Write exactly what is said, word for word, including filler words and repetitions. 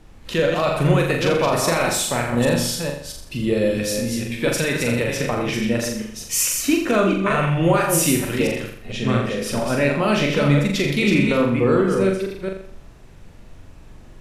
que ah, tout le monde était déjà passé à la Super N E S, puis euh, plus personne n'était intéressé par les jeux de N E S. Ce qui est comme à moitié vrai, j'ai l'impression. Honnêtement, j'ai comme été checker les numbers.